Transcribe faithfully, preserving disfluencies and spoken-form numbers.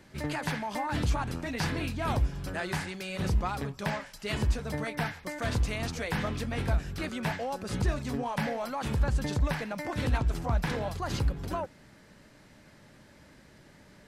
Capture my heart and try to finish me, yo. Now you see me in the spot with Dawn, dancing to the breaker with fresh tan straight from Jamaica. Give you my all, but still you want more. Large professor just looking, I'm booking out the front door. Plus you can blow.